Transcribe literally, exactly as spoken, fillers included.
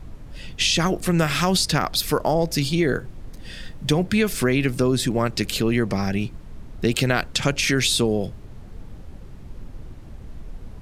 Shout from the housetops for all to hear. Don't be afraid of those who want to kill your body. They cannot touch your soul.